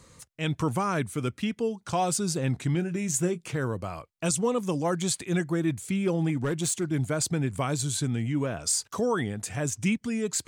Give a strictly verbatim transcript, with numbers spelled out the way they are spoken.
and provide for the people, causes, and communities they care about. As one of the largest integrated fee-only registered investment advisors in the U S, Corient has deeply experienced